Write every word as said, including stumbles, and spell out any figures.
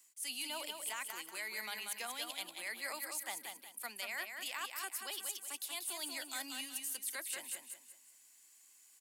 So you know exactly where your money's going and where you're overspending. From there, the app cuts waste by canceling your unused subscriptions.